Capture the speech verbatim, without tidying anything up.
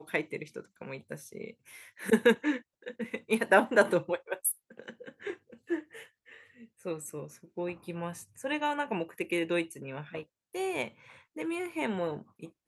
書いてる人とかもいたしいやダメだと思いますそうそう、そこ行きました。それがなんか目的でドイツには入って、でミュンヘンも行っ